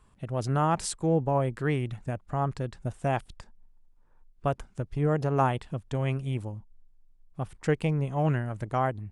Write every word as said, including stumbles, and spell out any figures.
It was not schoolboy greed that prompted the theft, but the pure delight of doing evil, of tricking the owner of the garden.